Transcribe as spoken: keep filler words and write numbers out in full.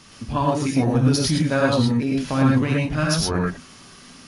Policy for Windows two thousand eight Fine Grained Password.